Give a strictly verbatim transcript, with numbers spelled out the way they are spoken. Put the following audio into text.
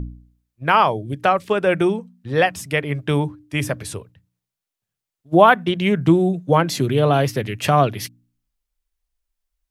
Now, without further ado, let's get into this episode. What did you do once you realized that your child is